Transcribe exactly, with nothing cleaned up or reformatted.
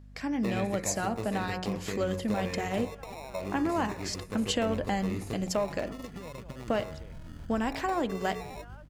kind of know what's up and I can flow through my day, I'm relaxed, I'm chilled, and, and it's all good. But when I kind of like let